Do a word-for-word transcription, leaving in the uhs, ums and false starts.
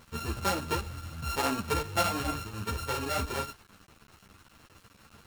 Importante, con tres parámetros, con tres cuadrantes,